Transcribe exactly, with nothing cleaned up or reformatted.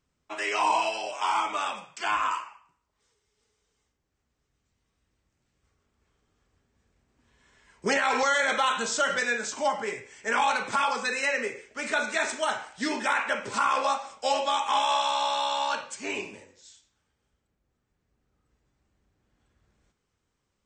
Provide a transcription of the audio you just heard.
the whole arm of God. We're not worried about the serpent and the scorpion and all the powers of the enemy. Because guess what? You got the power over all demons.